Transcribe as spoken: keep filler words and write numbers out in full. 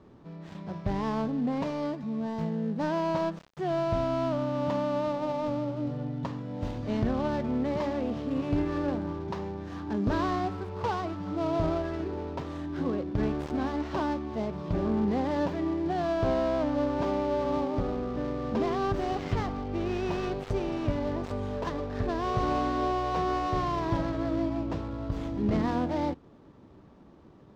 about a man who I love so. An ordinary hero, a life of quiet glory. Oh, it breaks my heart that you'll never know. Now the happy tears I cry, now that